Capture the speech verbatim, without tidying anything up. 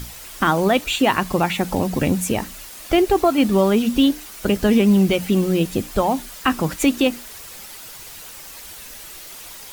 a lepšia ako vaša konkurencia. Tento bod je dôležitý, pretože ním definujete to, ako chcete